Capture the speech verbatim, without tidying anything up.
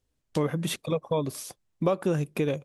ما بحبش الكلاب خالص، بكره الكلاب.